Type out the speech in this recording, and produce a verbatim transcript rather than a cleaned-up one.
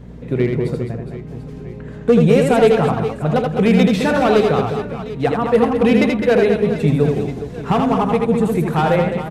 Accurate हो सकता है। तो ये सारे काम मतलब प्रिडिक्शन वाले काम, यहाँ पे हम प्रिडिक्ट कर रहे हैं कुछ चीजों को, हम वहां पे कुछ सिखा रहे हैं,